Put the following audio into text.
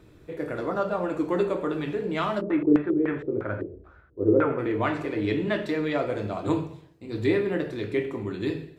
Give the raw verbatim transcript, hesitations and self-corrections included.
கேட்க கடவன், அது அவனுக்கு கொடுக்கப்படும் என்று ஞானத்தை குறித்து வேதம் சொல்கிறது. ஒருவேளை உங்களுடைய வாழ்க்கையில என்ன தேவையாக இருந்தாலும் நீங்கள் தேவனிடத்தில் கேட்கும் பொழுது